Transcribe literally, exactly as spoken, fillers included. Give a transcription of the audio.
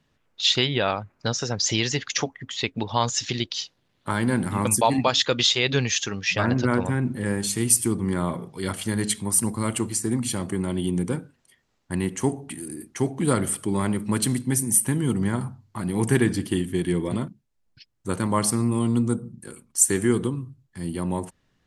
Şey ya, nasıl desem, seyir zevki çok yüksek. Bu Hansi Flick Aynen bilmiyorum, Hansi Flick. bambaşka bir şeye dönüştürmüş yani Ben takımı. zaten e, şey istiyordum ya ya finale çıkmasını o kadar çok istedim ki Şampiyonlar Ligi'nde de. Hani çok e, çok güzel bir futbol. Hani maçın bitmesini istemiyorum ya. Hani o derece keyif veriyor bana. Zaten Barcelona'nın oyununu da e, seviyordum. E, Yamal